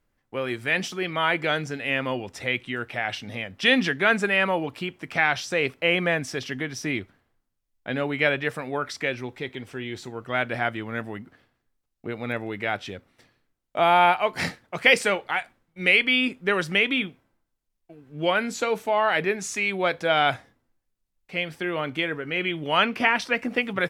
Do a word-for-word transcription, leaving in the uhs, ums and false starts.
Well, eventually my Guns and Ammo will take your cash in hand. Ginger, Guns and Ammo will keep the cash safe. Amen, sister. Good to see you. I know we got a different work schedule kicking for you, so we're glad to have you whenever we, whenever we got you. Uh, okay, okay. So I maybe there was maybe one so far. I didn't see what uh, came through on Gator, but maybe one cache that I can think of. But I